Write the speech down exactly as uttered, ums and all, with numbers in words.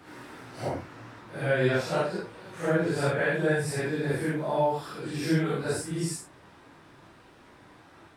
Äh, ja, statt Predator Badlands hätte der Film auch Die Schöne und das Biest